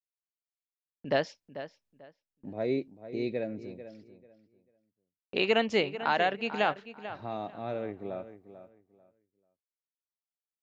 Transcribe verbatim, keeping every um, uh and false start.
दस। भाई एक रन से। एक रन से आरआर के खिलाफ। हाँ, आर आर के खिलाफ।